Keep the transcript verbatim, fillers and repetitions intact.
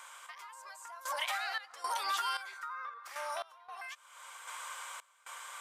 I ask myself, what am I doing here?